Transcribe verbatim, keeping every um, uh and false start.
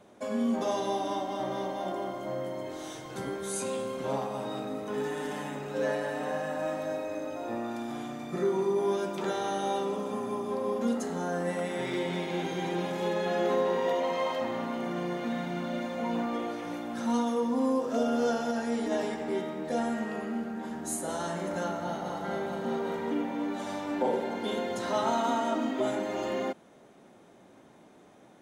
ปกปิดทางมัน